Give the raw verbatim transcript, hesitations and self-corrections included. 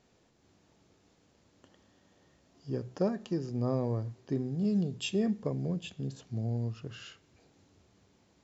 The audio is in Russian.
я так и знала ты мне ничем помочь не сможешь